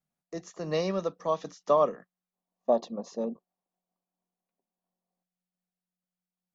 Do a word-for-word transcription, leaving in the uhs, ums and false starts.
It's the name of the Prophet's daughter, Fatima said.